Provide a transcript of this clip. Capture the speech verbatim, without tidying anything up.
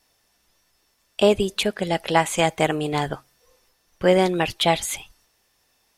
He dicho que la clase ha terminado. Pueden marcharse.